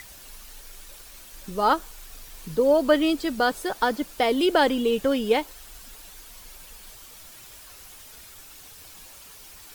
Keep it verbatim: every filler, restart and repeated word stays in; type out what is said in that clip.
वाह्! दो ब'रें च बस्स अज्ज पैह्ली बारी लेट होई ऐ।